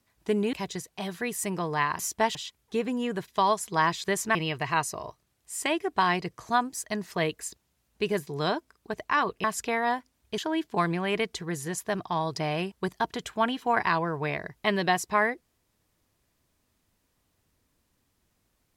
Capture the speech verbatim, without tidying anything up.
The new catches every single lash, special, giving you the false lash this many of the hassle. Say goodbye to clumps and flakes, because Look Without mascara is actually formulated to resist them all day with up to twenty-four hour wear. And the best part?